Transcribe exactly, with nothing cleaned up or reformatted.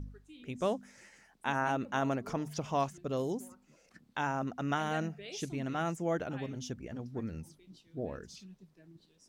people. Um, and when it comes to hospitals, um, a man should be in a man's ward and a woman should be in a woman's ward.